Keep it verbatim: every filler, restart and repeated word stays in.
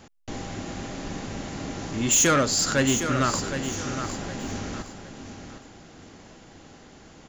Еще раз сходить нахуй.